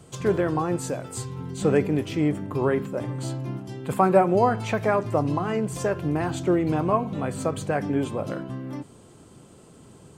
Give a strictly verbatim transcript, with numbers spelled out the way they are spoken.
Master their mindsets so they can achieve great things. To find out more, check out the Mindset Mastery Memo, my Substack newsletter.